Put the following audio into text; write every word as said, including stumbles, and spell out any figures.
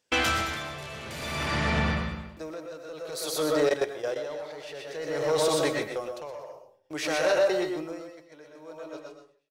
dawladda dalka Saudi Arabia ayaa waxay sheegtay inay hoos u dhigi doonto mushaharka iyo